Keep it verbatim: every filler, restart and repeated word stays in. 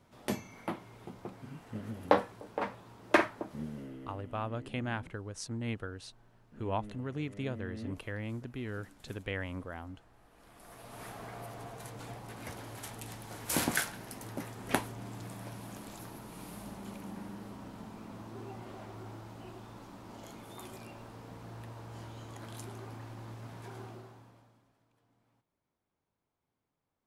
Ali Baba came after with some neighbors, who often relieved the others in carrying the bier to the burying ground.